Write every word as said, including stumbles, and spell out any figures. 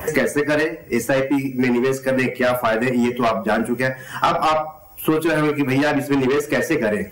कैसे करें, एसआईपी में निवेश करने क्या फायदे, ये तो आप जान चुके हैं। अब आप सोच रहे होंगे कि भैया अब इसमें निवेश कैसे करें।